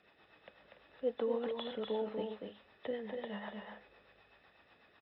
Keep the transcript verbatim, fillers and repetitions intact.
Эдуард Суровый, ТНТ.